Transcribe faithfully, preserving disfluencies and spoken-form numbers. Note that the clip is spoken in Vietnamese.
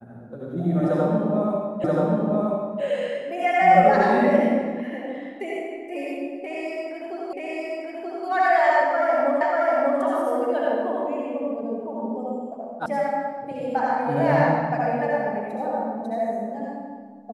Duy nói giống giống bia đây bạn thì thì thì cứ thì cứ coi là coi là một coi là một trong số những người cuối cùng đi một người cuối cùng chưa thì bạn nghĩ là bạn nghĩ là bạn phải chọn là một trái là đúng